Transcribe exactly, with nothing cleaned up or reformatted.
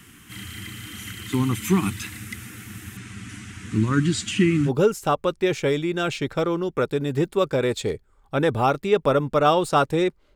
So on the front, the largest chain Mughal સ્થાપત્ય શૈલીના શિખરોનું પ્રતિનિધિત્વ કરે છે અને ભારતીય પરંપરાઓ સાથે